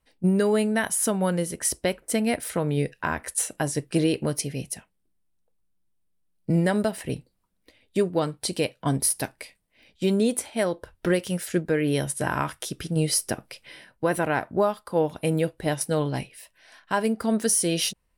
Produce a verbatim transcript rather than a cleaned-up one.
Knowing that someone is expecting it from you acts as a great motivator. Number three, you want to get unstuck. You need help breaking through barriers that are keeping you stuck, whether at work or in your personal life. Having conversations